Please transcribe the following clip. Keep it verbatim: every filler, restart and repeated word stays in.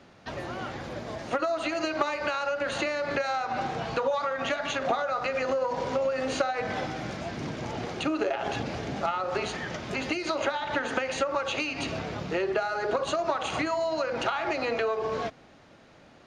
For those of you that might not understand um, the water injection part, I'll give you a little, little insight to that. Uh, these, these diesel tractors make so much heat, and uh, they put so much fuel and timing into them.